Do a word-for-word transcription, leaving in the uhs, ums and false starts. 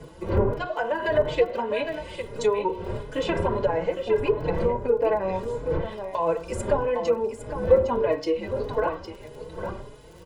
मतलब अलग अलग क्षेत्रों में जो कृषक समुदाय है वो भी विद्रोह पे उतर आया और इस कारण जो इसका पश्चिम राज्य है वो थोड़ा